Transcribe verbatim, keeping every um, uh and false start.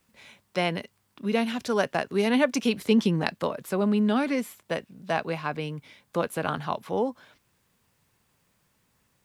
then we don't have to let that, we don't have to keep thinking that thought. So when we notice that that we're having thoughts that aren't helpful,